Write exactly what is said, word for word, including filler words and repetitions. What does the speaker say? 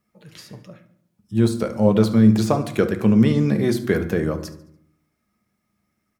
lite sånt där. Just det, och det som är intressant tycker jag att ekonomin i spelet är ju att